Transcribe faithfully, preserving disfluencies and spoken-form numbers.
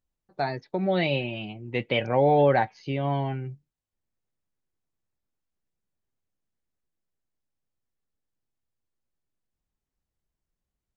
Es como de, de terror, acción.